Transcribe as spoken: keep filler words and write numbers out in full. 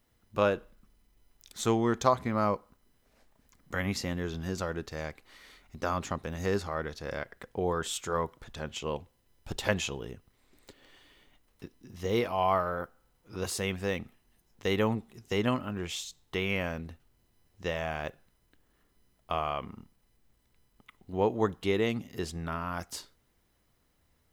But, so we're talking about Bernie Sanders and his heart attack, and Donald Trump and his heart attack, or stroke potential, potentially. They are the same thing. They don't, they don't understand that um, what we're getting is not